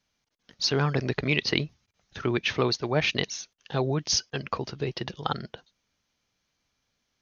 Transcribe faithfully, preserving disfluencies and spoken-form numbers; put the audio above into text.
Surrounding the community, through which flows the Weschnitz, are woods and cultivated land.